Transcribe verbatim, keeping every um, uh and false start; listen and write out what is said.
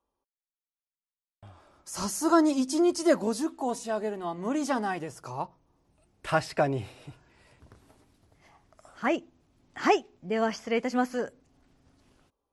さすがにいちにちでごじゅっこを仕上げるのは無理じゃないですか？確かに。はいはい、では失礼いたします。